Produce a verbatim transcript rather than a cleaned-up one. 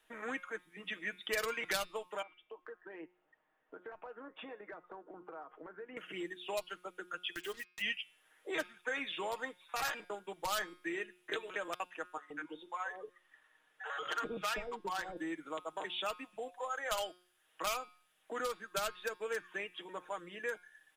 muito com esses indivíduos que eram ligados ao tráfico de entorpecentes. Esse rapaz não tinha ligação com o tráfico, mas ele, enfim, ele sofre essa tentativa de homicídio. E esses três jovens saem então do bairro deles, pelo relato que a família nos bairros, saem do bairro deles lá da Baixada e vão para o Areal. Para curiosidade de adolescente, segundo a família,